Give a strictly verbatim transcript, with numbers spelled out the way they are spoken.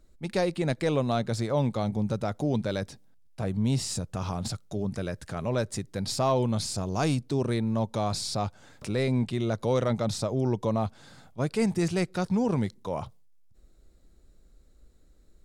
Mikä ikinä kellonaikasi onkaan, kun tätä kuuntelet, tai missä tahansa kuunteletkaan. Olet sitten saunassa, laiturin nokassa, lenkillä, koiran kanssa ulkona, vai kenties leikkaat nurmikkoa.